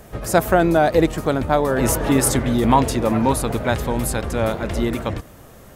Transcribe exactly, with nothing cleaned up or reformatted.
Safran uh, Electrical and Power is pleased to be mounted on most of the platforms at, uh, at the helicopter.